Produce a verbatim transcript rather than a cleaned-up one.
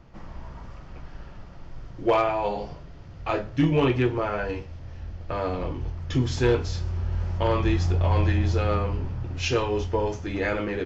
While I do want to give my um, two cents on these on these um, shows, both the animated